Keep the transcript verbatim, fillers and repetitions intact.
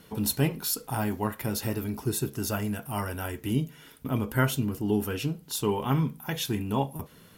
Robin Spinks. I work as Head of Inclusive Design at R N I B. I'm a person with low vision, so I'm actually not